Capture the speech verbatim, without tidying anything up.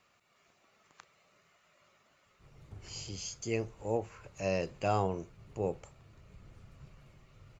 System of a Down поп.